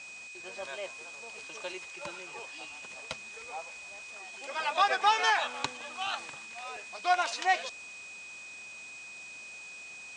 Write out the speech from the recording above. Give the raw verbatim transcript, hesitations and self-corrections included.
Doon sa left. Sus kalit kita nila. Čekala, πάμε, πάμε! Αντώνα, συνέχισε!